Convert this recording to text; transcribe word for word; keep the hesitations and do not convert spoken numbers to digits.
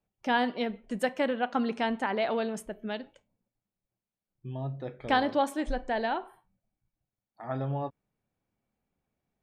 كان بتتذكر الرقم اللي كانت عليه اول ما استثمرت؟ ما اتذكر. كانت واصلة ثلاثة آلاف على ما